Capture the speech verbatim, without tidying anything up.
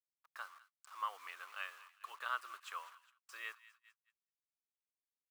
干他妈我没人爱了，我跟他这么久，这些